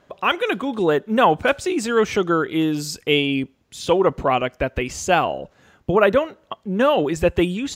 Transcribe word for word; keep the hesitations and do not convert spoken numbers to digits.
I'm going to Google it. No, Pepsi Zero Sugar is a soda product that they sell. But what I don't know is that they used